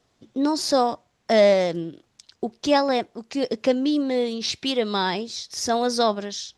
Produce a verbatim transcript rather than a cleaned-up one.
não só ahm, o que ela é- o que, que a mim me inspira mais são as obras.